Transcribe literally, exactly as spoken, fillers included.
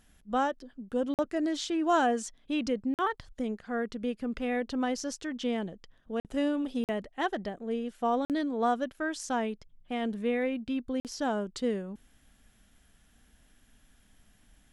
But, good-looking as she was, he did not think her to be compared to my sister Janet, with whom he had evidently fallen in love at first sight, and very deeply so, too.